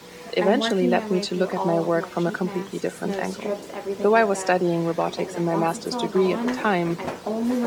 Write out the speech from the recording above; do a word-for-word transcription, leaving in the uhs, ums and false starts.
I'm eventually working led my me way to through look at my all of work my from a sheet completely mass, different the angle. strips, everything Though I like was that. studying robotics in my And master's degree at the sometimes time, I only